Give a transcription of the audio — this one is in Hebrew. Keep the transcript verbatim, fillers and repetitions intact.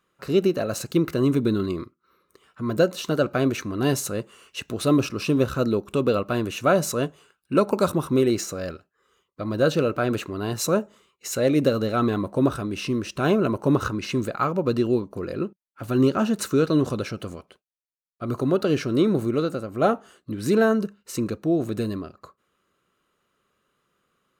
קריטית על עסקים קטנים ובינוניים. המדד שנת אלפיים שמונה עשרה, שפורסם ב-שלושים ואחד לאוקטובר אלפיים שבע עשרה, לא כל כך מחמיא לישראל. במדד של אלפיים שמונה עשרה, ישראל הידרדרה מהמקום ה-חמישים ושתיים למקום ה-חמישים וארבע בדירוג הכולל, אבל נראה שצפויות לנו חדשות טובות. במקומות הראשונים מובילות את הטבלה ניו זילנד, סינגפור ודנמרק.